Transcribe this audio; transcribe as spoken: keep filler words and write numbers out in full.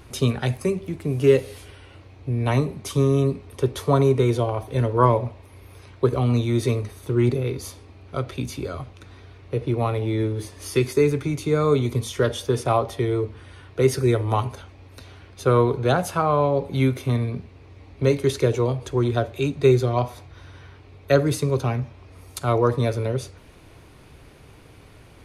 I think you can get nineteen to twenty days off in a row with only using three days of P T O. If you want to use six days of P T O, you can stretch this out to basically a month. So that's how you can make your schedule to where you have eight days off every single time uh, working as a nurse.